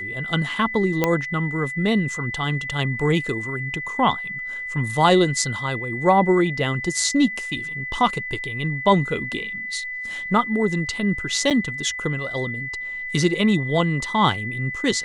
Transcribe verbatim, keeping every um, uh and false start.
An unhappily large number of men from time to time break over into crime, from violence and highway robbery down to sneak thieving, pocket-picking, and bunco games. Not more than ten percent of this criminal element is at any one time in prison.